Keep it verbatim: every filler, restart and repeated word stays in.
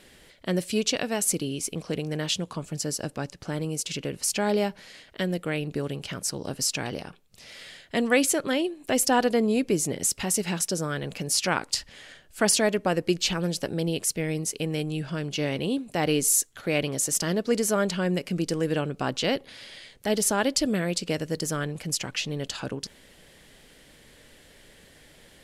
and the future of our cities, including the national conferences of both the Planning Institute of Australia and the Green Building Council of Australia. And recently, they started a new business, Passive House Design and Construct. Frustrated by the big challenge that many experience in their new home journey, that is, creating a sustainably designed home that can be delivered on a budget, they decided to marry together the design and construction in a total